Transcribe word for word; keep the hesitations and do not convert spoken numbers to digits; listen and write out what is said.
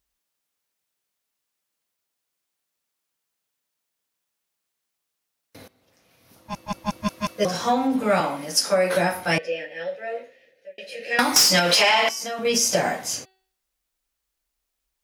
It's Homegrown. It's choreographed by Dan Eldred. thirty-two counts, no tags, no restarts.